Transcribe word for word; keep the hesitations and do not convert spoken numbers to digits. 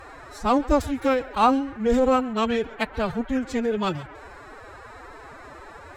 South আফ্রিকায় আল মেহরান নামের একটা হোটেল চেনের মালিক।